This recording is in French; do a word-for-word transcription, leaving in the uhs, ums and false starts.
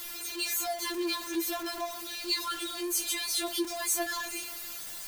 Initiative à venir plus fermement, réunir à une situation qui pourrait s'aggraver.